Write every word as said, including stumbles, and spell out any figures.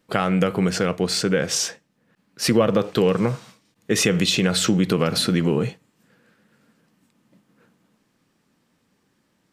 Kanda come se la possedesse. Si guarda attorno e si avvicina subito verso di voi.